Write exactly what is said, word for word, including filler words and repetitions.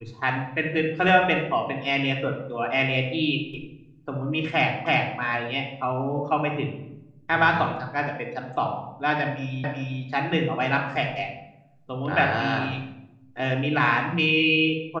ชั้นเป็นเป็นเขาเรียกว่าเป็นขอเป็นแอเรียส่วนตัวแอเรียที่สมมุติมีแขกแขกมาอย่างเงี้ยเขาเข้าไม่ถึงถ้าบ้านสองชั้นก็จะเป็นชั้นสองแล้วจะมีมีชั้นหนึ่งเอาไว้รับแขกสมมุติอ่แบบมีาเออมีหลานมี